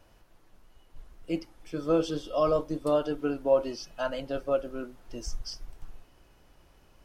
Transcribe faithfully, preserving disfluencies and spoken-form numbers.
It traverses all of the vertebral bodies and intervertebral discs.